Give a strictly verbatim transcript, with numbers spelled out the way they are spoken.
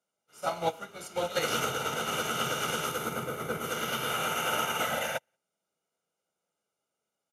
some more frequency modulation.